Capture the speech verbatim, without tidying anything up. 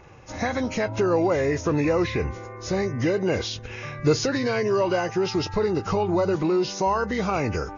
Heaven kept her away from the ocean. Thank goodness. The thirty-nine-year-old actress was putting the cold weather blues far behind her.